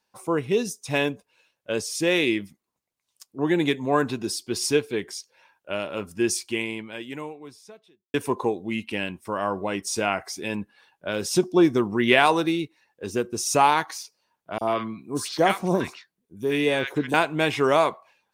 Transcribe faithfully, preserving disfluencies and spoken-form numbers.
For his tenth uh, save, we're going to get more into the specifics uh, of this game. Uh, you know, it was such a difficult weekend for our White Sox, and uh, simply the reality is that the Sox um, was definitely, they uh, could not measure up